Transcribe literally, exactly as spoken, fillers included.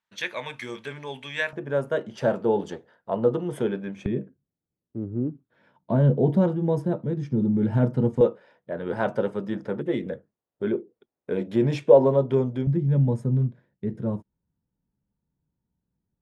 ama gövdemin olduğu yerde biraz daha içeride olacak. Anladın mı söylediğim şeyi? Hı hı. Aynen o tarz bir masa yapmayı düşünüyordum. Böyle her tarafa, yani böyle her tarafa değil tabii de yine. Böyle, eee, geniş bir alana döndüğümde yine masanın etrafı